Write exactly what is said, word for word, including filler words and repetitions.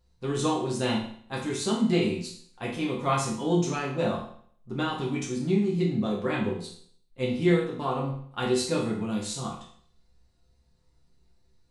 The result was that, after some days, I came across an old dry well, the mouth of which was nearly hidden by brambles, and here at the bottom I discovered what I sought.